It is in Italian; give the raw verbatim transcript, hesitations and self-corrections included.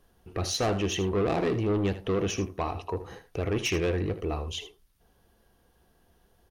Il passaggio singolare di ogni attore sul palco per ricevere gli applausi.